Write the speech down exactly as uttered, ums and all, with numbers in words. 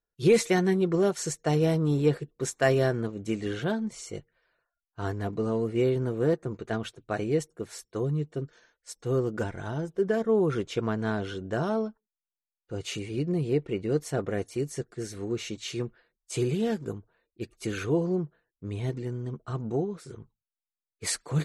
Если она не была в состоянии ехать постоянно в дилижансе, а она была уверена в этом, потому что поездка в Стонитон стоила гораздо дороже, чем она ожидала, то очевидно ей придется обратиться к извозчичьим телегам и к тяжелым медленным обозам. И сколько